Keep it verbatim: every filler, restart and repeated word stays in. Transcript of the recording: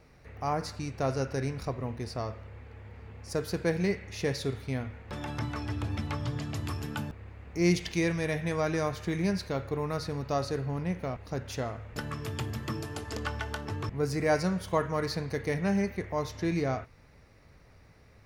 आज की ताज़ा तरीन ख़बरों के साथ सबसे पहले शह सुर्खियाँ। एज्ड केयर में रहने वाले ऑस्ट्रेलियंस का कोरोना से मुतासर होने का खदशा। वज़ीर आज़म स्कॉट मॉरिसन का कहना है कि ऑस्ट्रेलिया